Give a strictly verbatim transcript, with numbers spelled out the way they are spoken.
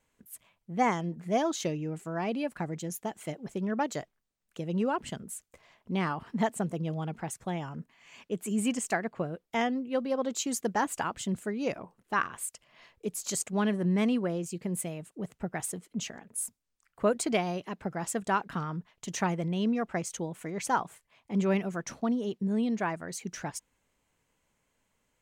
Then they'll show you a variety of coverages that fit within your budget, giving you options. Now, that's something you'll want to press play on. It's easy to start a quote, and you'll be able to choose the best option for you fast. It's just one of the many ways you can save with Progressive Insurance. Quote today at progressive dot com to try the Name Your Price tool for yourself and join over twenty-eight million drivers who trust